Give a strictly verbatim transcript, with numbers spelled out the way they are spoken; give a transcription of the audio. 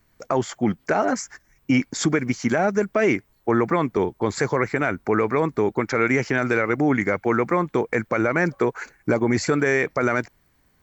auscultadas y supervigiladas del país. Por lo pronto, Consejo Regional, por lo pronto, Contraloría General de la República, por lo pronto, el Parlamento, la Comisión de Parlamentaria